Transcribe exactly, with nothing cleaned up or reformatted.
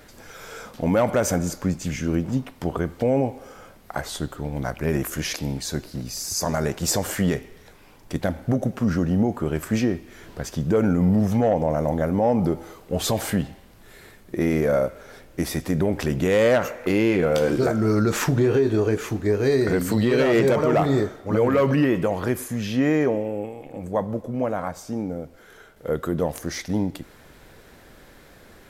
On met en place un dispositif juridique pour répondre à ce qu'on appelait les flüchtlings, ceux qui s'en allaient, qui s'enfuyaient, qui est un beaucoup plus joli mot que réfugiés, parce qu'il donne le mouvement dans la langue allemande de « on s'enfuit ». Et, euh, et c'était donc les guerres et... Euh, le, la... le, le fouguéré de réfouguéré... Réfouguéré est un peu là. On mais on l'a oublié. Dans réfugiés, on, on voit beaucoup moins la racine euh, que dans flüchtling.